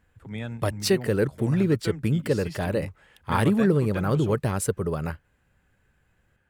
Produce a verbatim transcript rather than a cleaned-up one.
பச்சை கலர் புள்ளி வச்ச பிங்க் கலர் காரை அறிவுள்ளவன் எவனாவது ஓட்ட ஆசைப்படுவானா?